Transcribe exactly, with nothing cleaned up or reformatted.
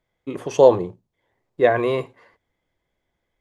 الفصامي. يعني ايه؟